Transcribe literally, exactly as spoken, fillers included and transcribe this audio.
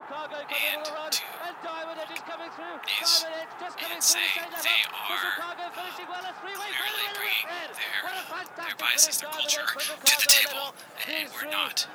and two is insane. They are clearly bringing their, their biases, their culture to the table, and we're not.